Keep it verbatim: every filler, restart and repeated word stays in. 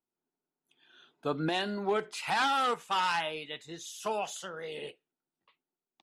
The men were terrified at his sorcery.